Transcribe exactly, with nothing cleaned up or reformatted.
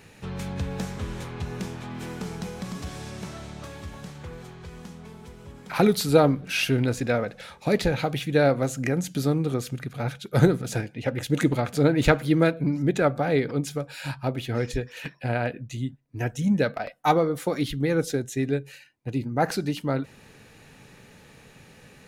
Hallo zusammen, schön, dass ihr da seid. Heute habe ich wieder was ganz Besonderes mitgebracht. Was heißt, ich habe nichts mitgebracht, sondern ich habe jemanden mit dabei. Und zwar habe ich heute äh, die Nadine dabei. Aber bevor ich mehr dazu erzähle, Nadine, magst du dich mal